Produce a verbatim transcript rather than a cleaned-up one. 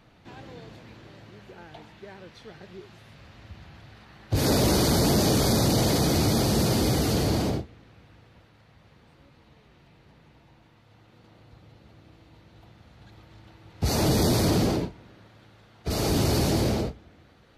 You guys gotta try this.